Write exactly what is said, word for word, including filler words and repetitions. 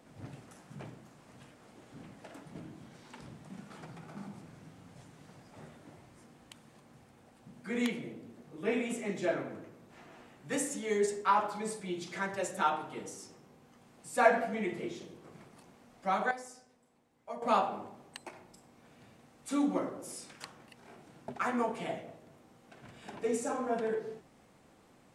Good evening, ladies and gentlemen. This year's Optimist Speech contest topic is cyber communication. Progress or problem? Two words. I'm okay. They sound rather